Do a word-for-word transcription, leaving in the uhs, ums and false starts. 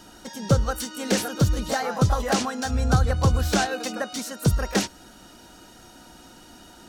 До двадцати лет за то, что я его толкал. Мой номинал я повышаю, когда пишется строка.